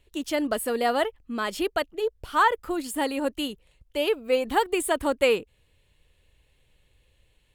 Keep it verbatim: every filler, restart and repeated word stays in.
Kitchen बसवल्यावर माझी पत्नी फार खुश झाली होती. ते वेधक दिसत होते!